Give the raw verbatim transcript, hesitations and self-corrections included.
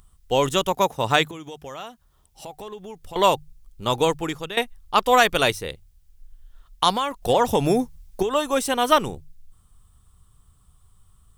পৰ্যটকক সহায় কৰিব পৰা সকলোবোৰ ফলক নগৰ পৰিষদে আঁতৰাই পেলাইছে। আমাৰ কৰসমূহ ক'লৈ গৈছে নাজানো।